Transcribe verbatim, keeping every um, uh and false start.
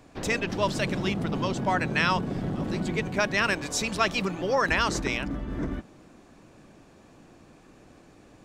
ten to twelve second lead for the most part, and now well, things are getting cut down, and it seems like even more now, Stan.